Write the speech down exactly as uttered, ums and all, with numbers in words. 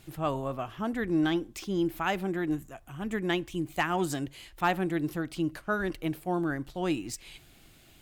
info of one hundred nineteen thousand five hundred thirteen current and former employees.